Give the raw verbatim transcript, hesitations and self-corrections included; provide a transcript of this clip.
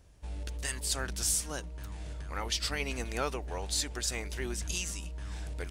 But then it started to slip. When I was training in the other world, Super Saiyan three was easy, but